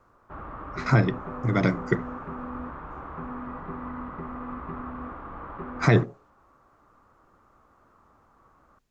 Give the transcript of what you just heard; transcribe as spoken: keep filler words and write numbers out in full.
はい。茨城区。はい。